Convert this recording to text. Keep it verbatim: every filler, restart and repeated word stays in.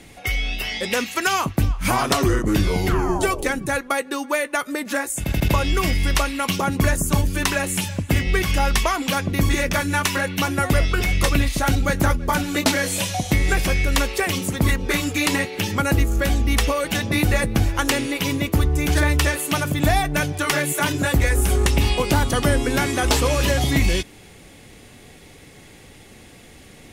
And them for now. Honorable, you can tell by the way that me dress. But no fi burn up and bless, so fi bless. Lyrical bomb got the big and a fret. Man a rebel, coalition wet up on me dress. No shackle, no chains with the bingy neck. Man a defend the poor to the dead. And then the iniquity try test. Man a feel like that to rest and I guess. Oh, that a rebel and that's all they feel it.